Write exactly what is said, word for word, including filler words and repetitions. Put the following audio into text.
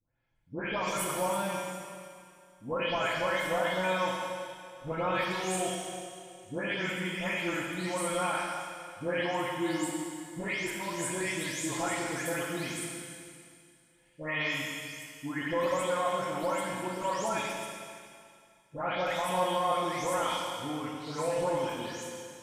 Wish on number one. Looks like right now. Panay School. They're going to be entered if you want to not. They're going to take this organization to hike up the Tennessee. And we can talk about their offensive linemen with our playing. Guys like Ahmad Rossi Brown, who was an all-pro this year.